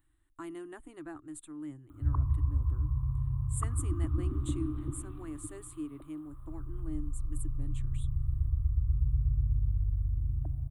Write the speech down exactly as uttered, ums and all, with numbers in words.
I know nothing about Mister Lin, interrupted Milburn, sensing that Ling Chu in some way associated him with Thornton Lin's misadventures.